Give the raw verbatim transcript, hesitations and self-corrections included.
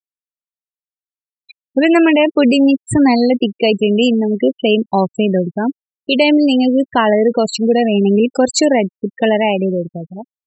അപ്പോൾ നമ്മുടെ പൊടി മിക്സ് നല്ല തിക്കായിട്ടുണ്ട്. ഇനി നമുക്ക് ഫ്ലെയിം ഓഫ് ചെയ്ത് കൊടുക്കാം. ഈ ടൈമിൽ നിങ്ങൾക്ക് കളർ കുറച്ചും കൂടെ വേണമെങ്കിൽ കുറച്ച് റെഡ് ഫുഡ് കളർ ആഡ് ചെയ്ത് കൊടുക്കാം.